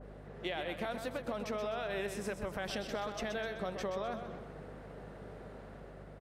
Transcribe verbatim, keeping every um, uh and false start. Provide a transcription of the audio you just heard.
Yeah, it comes with a controller. This is a professional twelve channel controller.